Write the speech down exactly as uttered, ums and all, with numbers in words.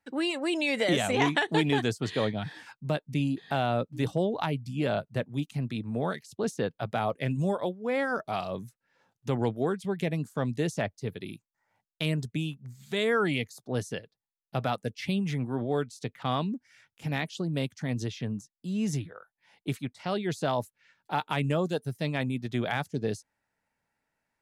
we we knew this. Yeah, yeah. we, we knew this was going on. But the uh, the whole idea that we can be more explicit about and more aware of the rewards we're getting from this activity and be very explicit about the changing rewards to come can actually make transitions easier. If you tell yourself, I know that the thing I need to do after this